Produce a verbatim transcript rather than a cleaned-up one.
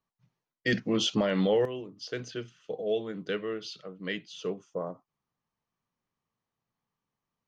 It was my moral incentive for all endeavors I've made so far.